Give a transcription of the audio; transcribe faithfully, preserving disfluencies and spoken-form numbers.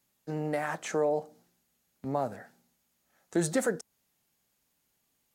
natural mother. There's different